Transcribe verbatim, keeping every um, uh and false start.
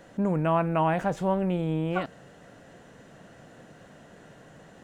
หนูนอนน้อยค่ะช่วงนี้